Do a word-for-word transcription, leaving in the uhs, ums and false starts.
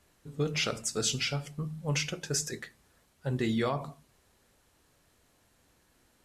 Wirtschaftswissenschaften und Statistik an der York